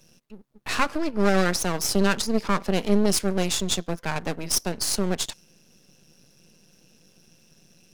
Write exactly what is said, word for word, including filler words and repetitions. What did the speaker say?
how can we grow ourselves to not just be confident in this relationship with God that we've spent so much time